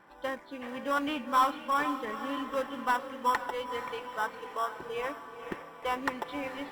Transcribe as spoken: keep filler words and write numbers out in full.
Touching. We don't need mouse pointer. He'll go to basketball place and take basketball player. Then he'll change his